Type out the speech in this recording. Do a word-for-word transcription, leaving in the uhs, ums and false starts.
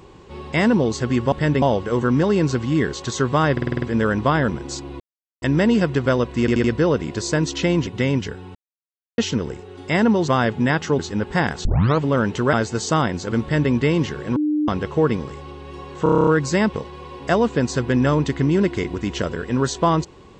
Animals have evolved over millions of years to survive in their environments, and many have developed the ability to sense changing danger. Additionally, animals survived natural disasters in the past have learned to recognize the signs of impending danger and respond accordingly. For example, elephants have been known to communicate with each other in response